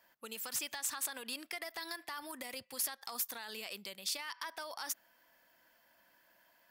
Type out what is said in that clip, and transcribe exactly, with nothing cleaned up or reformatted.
Universitas Hasanuddin kedatangan tamu dari Pusat Australia Indonesia atau